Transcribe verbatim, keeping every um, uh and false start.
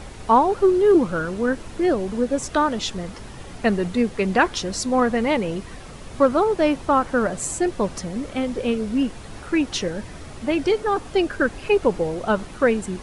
All who knew her were filled with astonishment, and the Duke and Duchess more than any, for though they thought her a simpleton and a weak creature, they did not think her capable of crazy